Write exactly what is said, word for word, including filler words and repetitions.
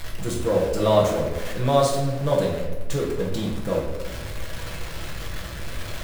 It was broad, a large one, and Marston, nodding, took a deep gulp.